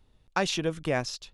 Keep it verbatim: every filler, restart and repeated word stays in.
I should have guessed.